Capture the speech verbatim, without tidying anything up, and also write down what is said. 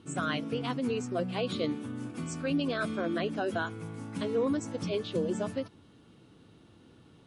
Side, the avenue's location. Screaming out for a makeover. Enormous potential is offered.